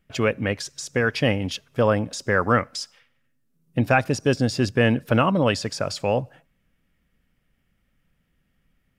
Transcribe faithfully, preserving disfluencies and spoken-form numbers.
graduate makes spare change filling spare rooms. In fact, this business has been phenomenally successful.